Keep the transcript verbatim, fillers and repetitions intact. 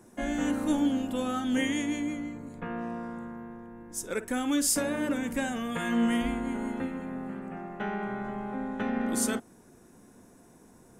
Junto a mí, cerca, muy cerca de mí. No sé